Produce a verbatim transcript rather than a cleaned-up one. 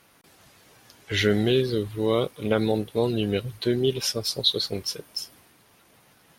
Je mets aux voix l'amendement numéro deux mille cinq cent soixante-sept.